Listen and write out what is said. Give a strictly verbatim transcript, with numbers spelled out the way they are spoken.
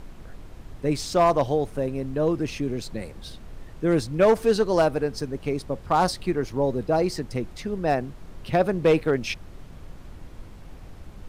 They saw the whole thing and know the shooters' names. There is no physical evidence in the case, but prosecutors roll the dice and take two men, Kevin Baker and